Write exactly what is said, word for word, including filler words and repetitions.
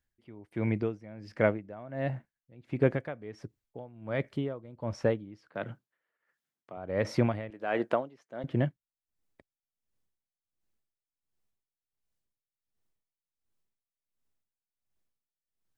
Que o filme doze anos de escravidão, né? A gente fica com a cabeça. Como é que alguém consegue isso, cara? Parece uma realidade tão distante, né?